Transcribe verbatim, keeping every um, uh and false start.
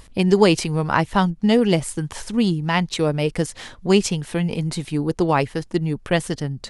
In the waiting room, I found no less than three mantua makers waiting for an interview with the wife of the new president.